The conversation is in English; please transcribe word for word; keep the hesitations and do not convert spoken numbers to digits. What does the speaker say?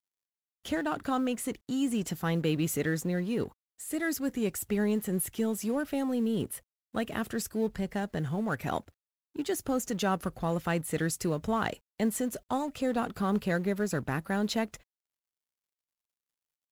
Care dot com makes it easy to find babysitters near you. Sitters with the experience and skills your family needs, like after-school pickup and homework help. You just post a job for qualified sitters to apply. And since all Care dot com caregivers are background checked,